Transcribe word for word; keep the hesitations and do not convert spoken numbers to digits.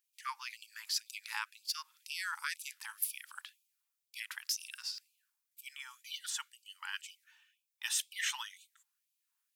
probably going to make something happen. So here, I think they're favored. Patriots, yes. Can you use something you imagine, especially